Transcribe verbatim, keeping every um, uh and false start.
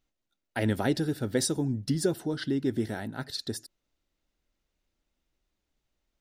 Eine weitere Verwässerung dieser Vorschläge wäre ein Akt des